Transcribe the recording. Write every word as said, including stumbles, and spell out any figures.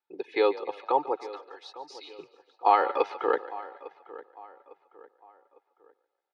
The field of complex numbers, C, R of correct.